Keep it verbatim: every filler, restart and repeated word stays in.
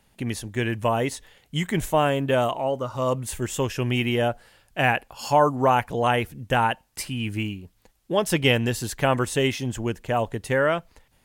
give me some good advice. You can find uh, all the hubs for social media at hard rock life dot t v. Once again, this is Conversations with Cal Katera.